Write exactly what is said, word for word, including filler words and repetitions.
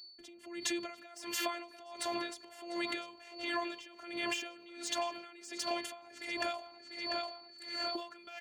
thirteen forty-two, but I've got some final thoughts on this before we go. Here on the Joe Cunningham Show, News Talk ninety-six point five K P E L. Welcome back.